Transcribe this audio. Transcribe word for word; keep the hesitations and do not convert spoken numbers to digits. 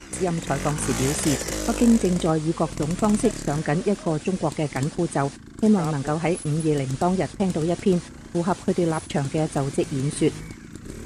音採訪時表示，北京正在以各種方式上緊一個中國嘅緊箍咒，希望能夠喺五二零當日聽到一篇符合佢哋立場嘅就職演說。